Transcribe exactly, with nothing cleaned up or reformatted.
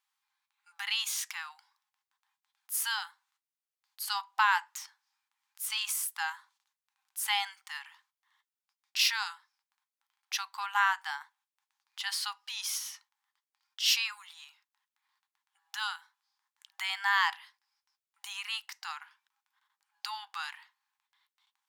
briskev, c, copat, cesta, center, č, čokolada, časopis, čevlji, d, denar, direktor, dober,